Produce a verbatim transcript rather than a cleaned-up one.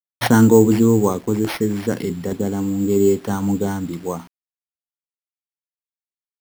asanga obuzibu bw'akozesezza eddagala mu ngeri etamugambibwa.